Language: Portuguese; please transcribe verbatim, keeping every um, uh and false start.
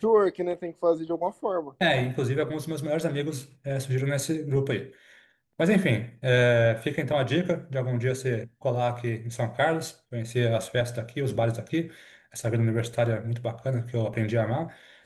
network, né? Tem que fazer de alguma forma. É, inclusive alguns dos meus melhores amigos é, surgiram nesse grupo aí. Mas enfim, é, fica então a dica de algum dia você colar aqui em São Carlos, conhecer as festas aqui, os bares aqui, essa vida universitária muito bacana que eu aprendi a amar.